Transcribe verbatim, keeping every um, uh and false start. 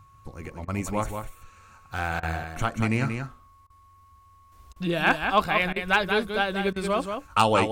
don't really get my money's worth. Uh, Trackmania. Yeah, okay, and that, that, that, that, that good as well. I like